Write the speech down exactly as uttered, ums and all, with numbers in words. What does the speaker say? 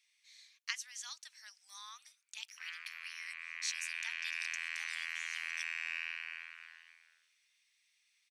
As a result of her long, decorated career, she was inducted into the W V U